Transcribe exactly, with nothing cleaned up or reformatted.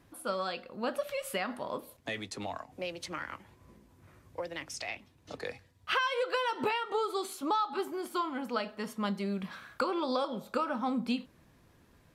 So like, what's a few samples? Maybe tomorrow. Maybe tomorrow. Or the next day. Okay. How you gonna bamboozle small business owners like this, my dude? Go to Lowe's, go to Home Depot.